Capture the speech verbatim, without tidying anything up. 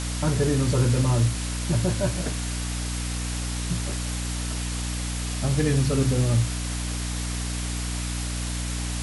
Anche lì non sarebbe male. Anche lì non sarebbe male.